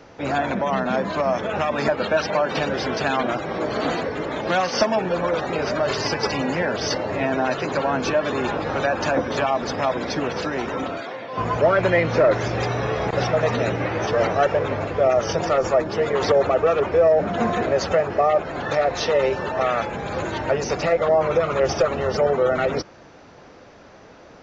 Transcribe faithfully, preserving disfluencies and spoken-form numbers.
Behind the barn, I've uh, probably had the best bartenders in town. Uh, well, some of them have been with me as much as sixteen years, and I think the longevity for that type of job is probably two or three. Why the name Tugs? That's my nickname. So I've been, uh, since I was like three years old, my brother Bill and his friend Bob had Shay. Uh, I used to tag along with them when they were seven years older, and I used